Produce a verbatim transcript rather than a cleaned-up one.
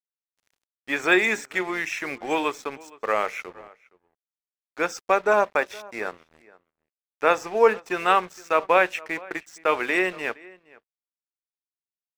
и заискивающим голосом спрашивал: «Господа почтенные, дозвольте нам с собачкой представление».